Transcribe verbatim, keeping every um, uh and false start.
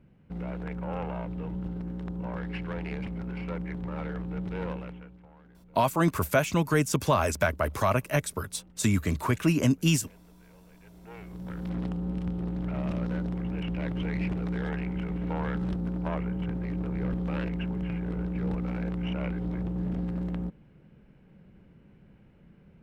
I think all of them are extraneous to the subject matter of the bill. That's it. Offering professional-grade supplies backed by product experts so you can quickly and easily... Uh, that was this taxation of the earnings of foreign deposits in these New York banks, which uh, Joe and I have decided we